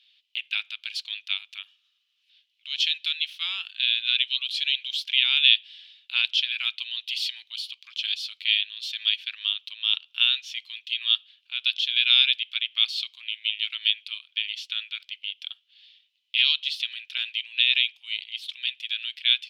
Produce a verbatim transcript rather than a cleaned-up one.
è data per scontata. duecento anni fa eh, la rivoluzione industriale ha accelerato moltissimo questo processo che non si è mai fermato, ma anzi continua ad accelerare di pari passo con il miglioramento degli standard di vita. E oggi stiamo entrando in un'era in cui gli strumenti da noi creati